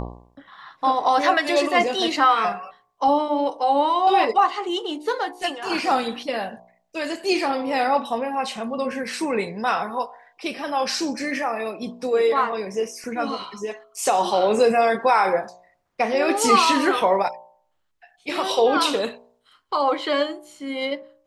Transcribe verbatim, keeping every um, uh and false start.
哦哦，他们那个那就是在地个路径很上。窄，哦哦，对，哇，它离你这么在近啊！地上一片，对，在地上一片，然后旁边的话全部都是树林嘛，然后可以看到树枝上有一堆，然后哇有些树上可能有哇些小猴子在那儿挂着，感觉有几十只哇！猴吧，一个天呐，猴群。好神奇！